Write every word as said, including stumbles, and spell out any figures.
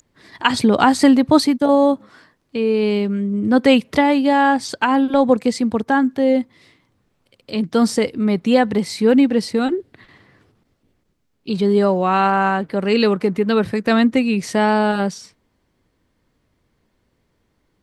Hazlo, haz el depósito, eh, no te distraigas, hazlo porque es importante. Entonces metía presión y presión y yo digo, guau, qué horrible, porque entiendo perfectamente que quizás...